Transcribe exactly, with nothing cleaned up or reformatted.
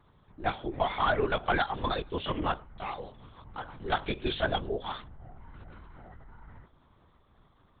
Nahumahalo na pala ang mga ito sa mga tao at nakikisalamuha.